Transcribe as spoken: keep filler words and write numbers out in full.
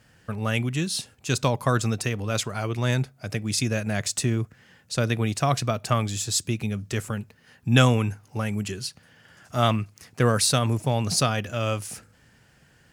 different languages, just all cards on the table. That's where I would land. I think we see that in Acts two. So I think when he talks about tongues, he's just speaking of different known languages. Um, there are some who fall on the side of